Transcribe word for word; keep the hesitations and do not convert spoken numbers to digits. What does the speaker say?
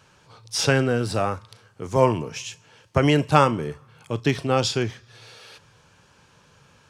cenę za wolność. Pamiętamy o tych naszych